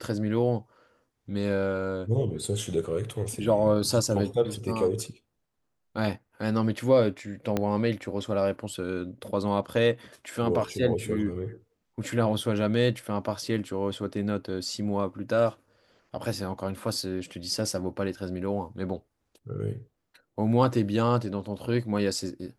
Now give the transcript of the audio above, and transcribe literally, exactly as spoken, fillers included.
treize mille euros. Mais euh, Non, mais ça, je suis d'accord avec toi, hein, genre, c'est euh, ça, ça va être portable, c'était putain. chaotique. Ouais. Ouais, non, mais tu vois, tu t'envoies un mail, tu reçois la réponse euh, trois ans après. Tu fais un Ou alors tu le partiel, reçois tu jamais. ou tu la reçois jamais. Tu fais un partiel, tu reçois tes notes euh, six mois plus tard. Après, c'est encore une fois, c'est- je te dis ça, ça vaut pas les treize mille euros, hein. Mais bon, Ouais. au moins, t'es bien, t'es dans ton truc. Moi, il y a ces...